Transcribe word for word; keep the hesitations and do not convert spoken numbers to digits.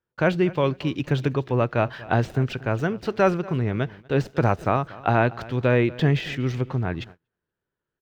każdej Polki i każdego Polaka z tym przekazem. Co teraz wykonujemy? To jest praca, której część już wykonaliśmy.